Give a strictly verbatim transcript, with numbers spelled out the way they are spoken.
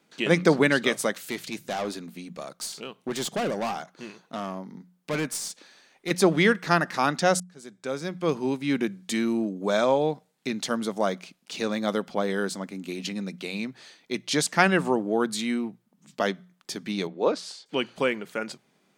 I think the winner gets like fifty thousand V-Bucks, oh. which is quite a lot. Hmm. Um, but it's it's a weird kind of contest because it doesn't behoove you to do well in terms of like killing other players and like engaging in the game. It just kind of rewards you by to be a wuss. Like playing defensive.